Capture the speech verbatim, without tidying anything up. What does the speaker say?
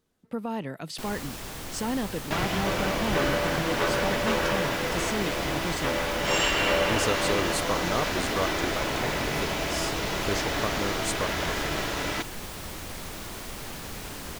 Provider of Spartan. Sign up at wild health dot com and code Spartan ten to save ten percent. This episode of Spartan Up is brought to you by Titan Fitness, official partner of Spartan Up.